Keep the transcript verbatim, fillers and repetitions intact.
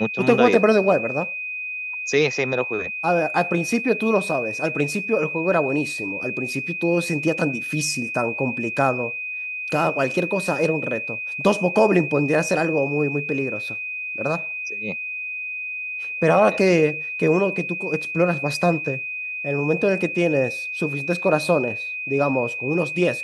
Mucho Tú te mundo jugaste Breath abierto. of the Wild, ¿verdad? Sí, sí, me lo jugué. A ver, al principio tú lo sabes, al principio el juego era buenísimo, al principio todo se sentía tan difícil, tan complicado, cada cualquier cosa era un reto. Dos Bokoblin podría ser algo muy, muy peligroso, ¿verdad? Sí, Pero ahora también. que, que uno que tú co- exploras bastante, en el momento en el que tienes suficientes corazones, digamos, con unos diez